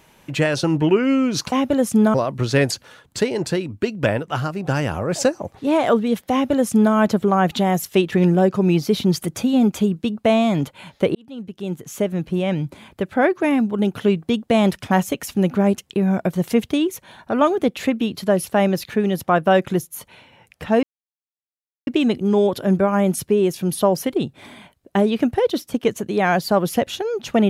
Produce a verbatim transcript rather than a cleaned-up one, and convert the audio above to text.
Jazz and Blues Fabulous Night Club presents T and T Big Band at the Hervey Bay R S L. Yeah, it'll be a fabulous night of live jazz featuring local musicians, the T and T Big Band. The evening begins at seven p m. The program will include big band classics from the great era of the fifties, along with a tribute to those famous crooners by vocalists Kobe McNaught and Brian Spears from Soul City. Uh, you can purchase tickets at the R S L reception, twenty